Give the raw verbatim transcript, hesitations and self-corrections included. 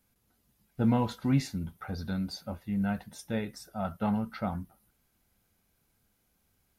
The most recent Presidents of the United States are Donald Trump.